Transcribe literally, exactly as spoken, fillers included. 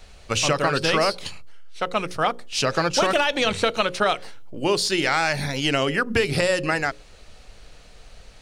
But Shuck on, on a truck. Shuck on a truck? Shuck on a truck. When can I be on Shuck on a truck? We'll see. I, you know, your big head might not